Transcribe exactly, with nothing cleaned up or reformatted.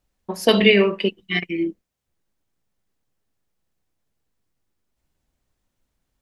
Sobre o que é.